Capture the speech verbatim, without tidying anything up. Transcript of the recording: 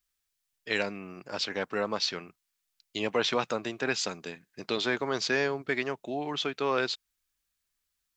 eran acerca de programación y me pareció bastante interesante. Entonces comencé un pequeño curso y todo eso.